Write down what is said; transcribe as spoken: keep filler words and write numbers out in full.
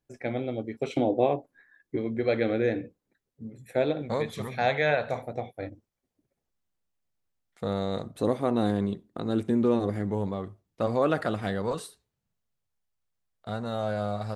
كمان لما بيخشوا مع بعض بيبقى بيبقى جمدان. فعلا اه بتشوف بصراحة. حاجة تحفة تحفة يعني. فبصراحة انا يعني انا الاتنين دول انا بحبهم قوي. طب هقول لك على حاجة، بص، انا